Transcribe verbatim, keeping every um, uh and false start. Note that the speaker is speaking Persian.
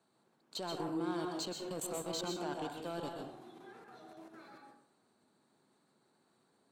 جوونمرد چپ حسابش هم دقیق داره.